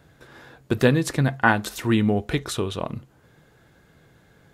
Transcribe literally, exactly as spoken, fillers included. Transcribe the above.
But then it's going to add three more pixels on.